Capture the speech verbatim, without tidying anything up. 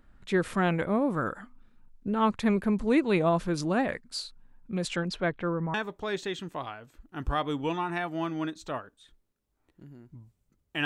your friend over. Knocked him completely off his legs, Mister Inspector remarked. I have a PlayStation five, and probably will not have one when it starts. Mm-hmm.